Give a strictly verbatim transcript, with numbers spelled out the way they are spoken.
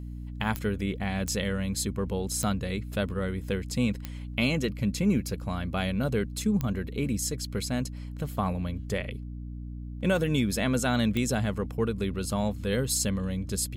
after the ads airing Super Bowl Sunday, February thirteenth, and it continued to climb by another two hundred eighty-six percent the following day. In other news, Amazon and Visa have reportedly resolved their simmering dispute